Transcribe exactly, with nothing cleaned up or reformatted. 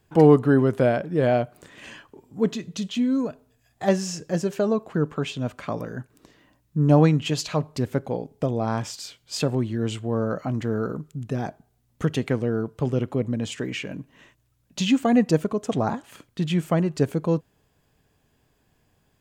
We'll agree with that. Yeah. What did, did you, as as a fellow queer person of color, knowing just how difficult the last several years were under that particular political administration, did you find it difficult to laugh? Did you find it difficult?